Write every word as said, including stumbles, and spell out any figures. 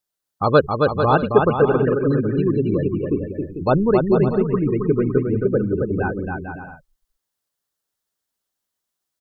அவர் அவர் பாதிக்கப்பட்டவர்களுக்கு நிதியுதவி அறிவித்து வன்முறைக்கு முற்றுப்புள்ளி வைக்க வேண்டும் என்று வலியுறுத்தினார்.